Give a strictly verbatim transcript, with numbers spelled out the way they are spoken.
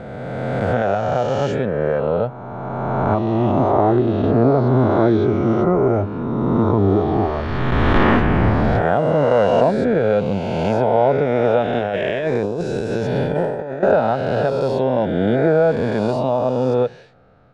Ich habe das so noch nie gehört. Wir müssen auch an unsere